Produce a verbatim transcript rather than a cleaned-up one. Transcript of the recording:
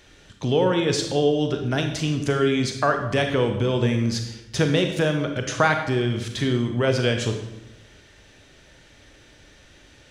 glorious old nineteen thirties Art Deco buildings to make them attractive to residential